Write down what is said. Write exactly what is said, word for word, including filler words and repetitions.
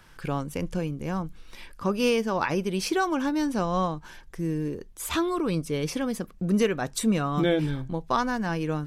그런 센터인데요. 거기에서 아이들이 실험을 하면서 그 상으로 이제 실험에서 문제를 맞추면 네네. 뭐 바나나 이런